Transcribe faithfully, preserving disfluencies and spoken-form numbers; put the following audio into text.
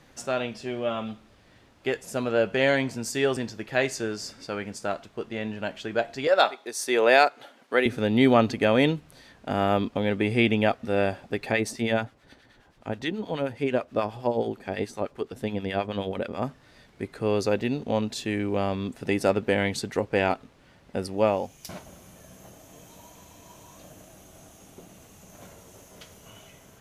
Starting to um, get some of the bearings and seals into the cases so we can start to put the engine actually back together. Pick this seal out, ready for the new one to go in. Um, I'm going to be heating up the, the case here. I didn't want to heat up the whole case, like put the thing in the oven or whatever, because I didn't want to um, for these other bearings to drop out as well.